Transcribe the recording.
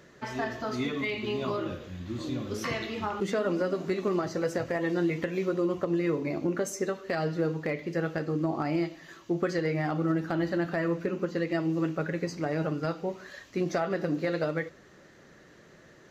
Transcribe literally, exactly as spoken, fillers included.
Training और उससे अभी हम खुश और हमजा तो बिल्कुल माशाल्लाह से पहले ना लिटरली वो दोनों कमले हो गए हैं। उनका सिर्फ ख्याल जो है वो कैट की तरफ है। दोनों आए हैं, ऊपर चले गए। अब उन्होंने खाना शाना खाया, वो फिर ऊपर चले गए। अब उनको मैंने पकड़ के सुलाया और हमजा को तीन चार में धमकियाँ लगा बैठ